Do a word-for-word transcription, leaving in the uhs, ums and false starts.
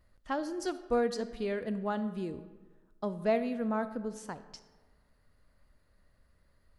Thousands of birds appear in one view, a very remarkable sight.